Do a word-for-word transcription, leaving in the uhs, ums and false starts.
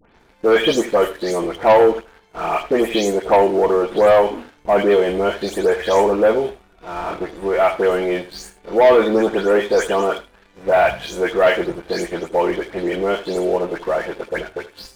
So they should be focusing on the cold, uh, finishing in the cold water as well, ideally immersing to their shoulder level, uh, because our feeling is that while there's limited research on it, that the greater the percentage of the body that can be immersed in the water, the greater the benefits.